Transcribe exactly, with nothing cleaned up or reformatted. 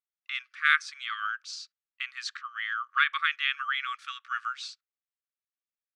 in passing yards in his career, right behind Dan Marino and Phillip Rivers.